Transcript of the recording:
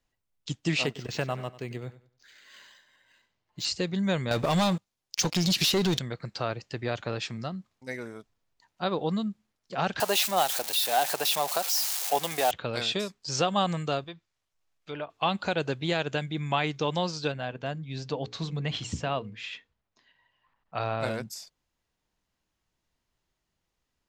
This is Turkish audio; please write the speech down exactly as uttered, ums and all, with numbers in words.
Gitti bir şekilde sen anlattığın gibi. İşte bilmiyorum ya ama çok ilginç bir şey duydum yakın tarihte bir arkadaşımdan. Ne görüyordun? Abi onun arkadaşımın arkadaşı, arkadaşım avukat, onun bir arkadaşı Evet. zamanında abi böyle Ankara'da bir yerden bir maydanoz dönerden yüzde otuz mu ne hisse almış. Aa, Evet.